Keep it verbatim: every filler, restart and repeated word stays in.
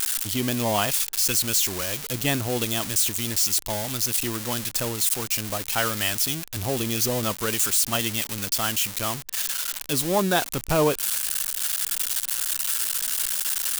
"Human life," says Mister Wegg, again holding out Mister Venus's palm as if he were going to tell his fortune by chiromancy, and holding his own up ready for smiting it when the time should come, "is one that the poet